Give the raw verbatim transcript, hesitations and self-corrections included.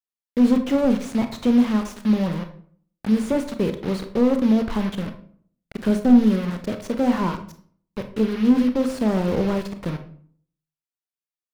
It was a joy to snatch in the house of mourning, and the zest of it was all the more pungent, because they knew in the depths of their hearts that irremovable sorrow awaited them.